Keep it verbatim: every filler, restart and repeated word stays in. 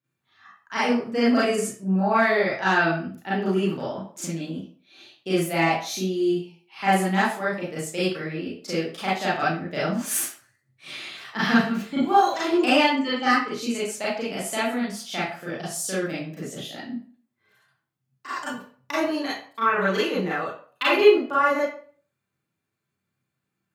I then what is more um, unbelievable to me is that she has enough work at this bakery to catch up on her bills. Um, well, I mean, and the fact that she's expecting a severance check for a serving position. Uh, I mean, on a related note, I didn't buy the